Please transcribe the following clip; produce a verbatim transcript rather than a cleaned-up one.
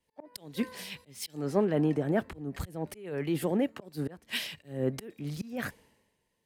entendu euh, sur nos ondes l'année dernière pour nous présenter euh, les journées portes ouvertes euh, de l'I R